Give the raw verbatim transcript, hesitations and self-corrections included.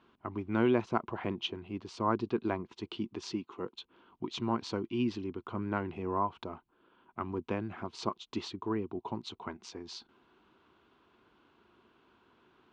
and with no less apprehension he decided at length to keep the secret, which might so easily become known hereafter, and would then have such disagreeable consequences.